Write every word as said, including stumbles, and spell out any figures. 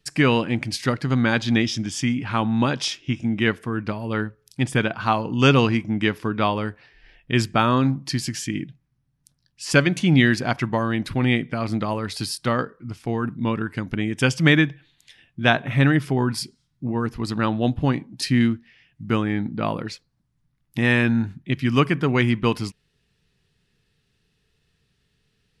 skill and constructive imagination to see how much he can give for a dollar instead of how little he can give for a dollar is bound to succeed. seventeen years after borrowing twenty-eight thousand dollars to start the Ford Motor Company, it's estimated that Henry Ford's worth was around one point two billion dollars. And if you look at the way he built his